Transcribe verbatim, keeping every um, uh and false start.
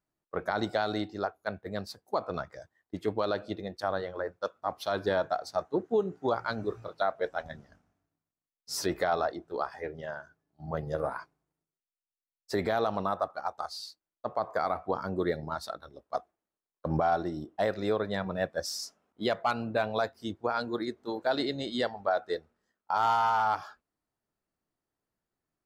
Berkali-kali dilakukan dengan sekuat tenaga, dicoba lagi dengan cara yang lain, tetap saja tak satu pun buah anggur tercapai tangannya. Serigala itu akhirnya menyerah. Serigala menatap ke atas, tepat ke arah buah anggur yang masak dan lebat. Kembali air liurnya menetes. Ia pandang lagi buah anggur itu. Kali ini ia membatin, ah,